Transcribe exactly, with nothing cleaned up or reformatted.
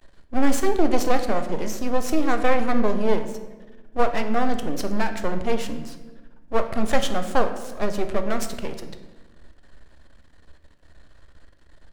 When I send you this letter of his, you will see how very humble he is, what acknowledgments of natural impatience, what confession of faults, as you prognosticated.